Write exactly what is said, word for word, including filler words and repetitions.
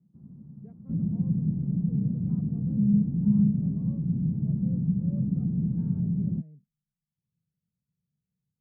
जखन हम ठीक हुनका बगल में ठाढ़ भेलहुँ तऽ ओ जोर सँ ठेकार केलनि।